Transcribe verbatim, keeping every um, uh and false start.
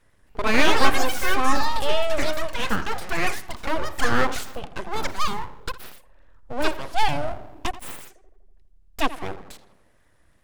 With you, it's different.